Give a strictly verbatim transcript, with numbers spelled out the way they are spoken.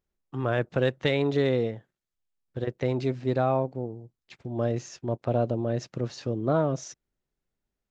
Mas pretende, pretende virar algo, tipo, mais, uma parada mais profissional, assim?